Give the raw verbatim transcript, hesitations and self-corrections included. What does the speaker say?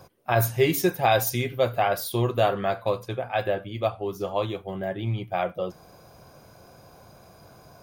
از حیث تأثیر و تأثر در مکاتب ادبی و حوزه‌های هنری می‌پردازد.